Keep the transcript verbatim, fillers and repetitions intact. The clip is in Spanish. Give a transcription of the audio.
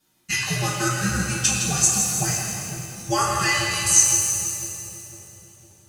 Cuando el bebé bicho puesto fue, Juan Méndez.